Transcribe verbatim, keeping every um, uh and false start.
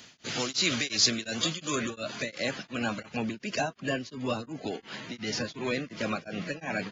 Polisi B sembilan tujuh dua dua P F menabrak mobil pick-up dan sebuah ruko di Desa Suruen, Kecamatan Tengaran,